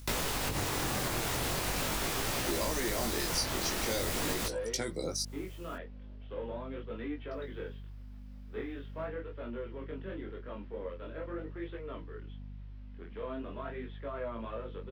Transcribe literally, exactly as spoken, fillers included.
The Orioles, which occur in late October. Each night, so long as the need shall exist, these fighter defenders will continue to come forth in ever-increasing numbers to join the mighty sky armadas of